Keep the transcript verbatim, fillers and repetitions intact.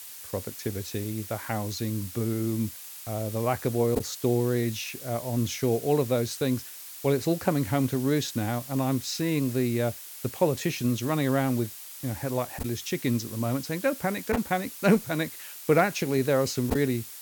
productivity, the housing boom, uh, the lack of oil storage uh, onshore, all of those things. Well, it's all coming home to roost now, and I'm seeing the uh, the politicians running around with, you know, head like headless chickens at the moment, saying, "Don't panic, don't panic, don't panic." But actually, there are some really